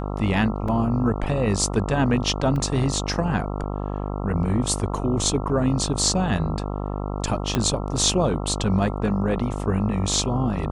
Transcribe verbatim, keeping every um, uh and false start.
The antlion repairs the damage done to his trap, removes the coarser grains of sand, touches up the slopes to make them ready for a new slide.